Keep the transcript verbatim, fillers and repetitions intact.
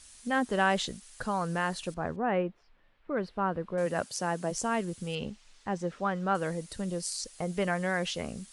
Not that I should call him master by rights, for his father growed up side by side with me, as if one mother had twinned us and been our nourishing.